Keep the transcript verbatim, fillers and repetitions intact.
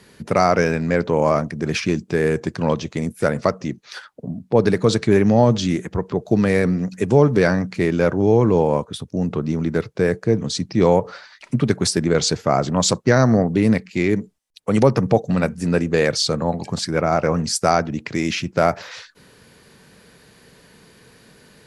entrare nel merito anche delle scelte tecnologiche iniziali. Infatti un po' delle cose che vedremo oggi è proprio come evolve anche il ruolo a questo punto di un leader tech, di un C T O, in tutte queste diverse fasi, no? Sappiamo bene che ogni volta è un po' come un'azienda diversa, no? Considerare ogni stadio di crescita